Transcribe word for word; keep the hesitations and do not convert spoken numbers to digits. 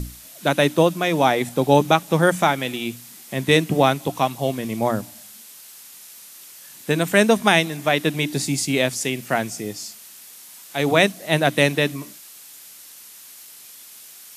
that I told my wife to go back to her family and didn't want to come home anymore. Then a friend of mine invited me to C C F Saint Francis. I went and attended